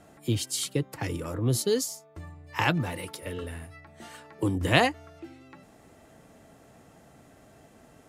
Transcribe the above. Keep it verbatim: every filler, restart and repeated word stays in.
Eshitishga tayyormisiz? Ha, barakalla. Unda